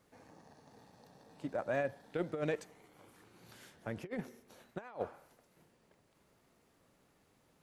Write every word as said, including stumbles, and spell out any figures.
Keep that there, don't burn it. Thank you. Now,